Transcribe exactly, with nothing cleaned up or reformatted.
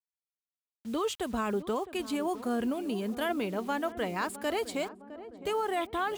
દુષ્ટ ભાડૂતો કે જેઓ ઘરનું નિયંત્રણ મેળવવાનો પ્રયાસ કરે છે, તેઓ રહેઠાણ